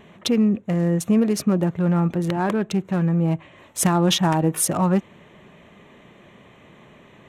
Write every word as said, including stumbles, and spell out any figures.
Čin, e, snimili smo dakle u Novom Pazaru, čitao nam je Savo Šarec. Ove